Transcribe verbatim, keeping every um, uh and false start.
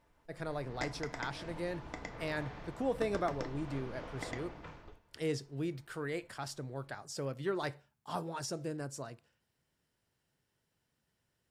that kind of like lights your passion again. And the cool thing about what we do at Pursuit is we'd create custom workouts. So if you're like, I want something that's like